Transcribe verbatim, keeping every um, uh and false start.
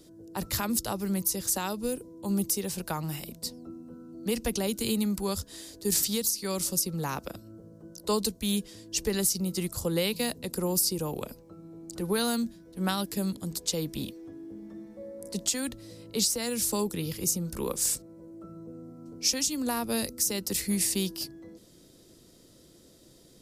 Er kämpft aber mit sich selber und mit seiner Vergangenheit. Wir begleiten ihn im Buch durch vierzig Jahre von seinem Leben. Dabei spielen seine drei Kollegen eine grosse Rolle. Der Willem, der Malcolm und der J B. Der Jude ist sehr erfolgreich in seinem Beruf. Sonst im Leben sieht er häufig